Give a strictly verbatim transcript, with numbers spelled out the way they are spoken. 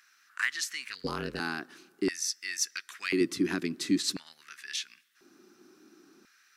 I just think a lot of that is is equated to having too small of a vision.